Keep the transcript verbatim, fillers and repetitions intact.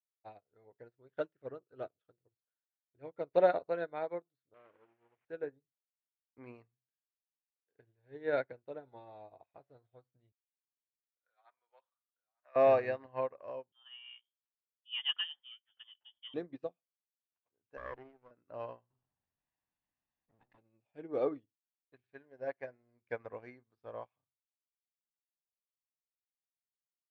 آه، هو كان اسمه إيه، خالتي فرنسا لأ مش خالتي فرنسا، اللي هو كان طالع طالع معاه برضه اسمها الممثلة دي. مين؟ اللي هي كان طالع مع حسن حسني. عم بخ آه، يا كان نهار أب لمبي صح؟ تقريبًا آه. كان حلو أوي. الفيلم ده كان كان رهيب بصراحة.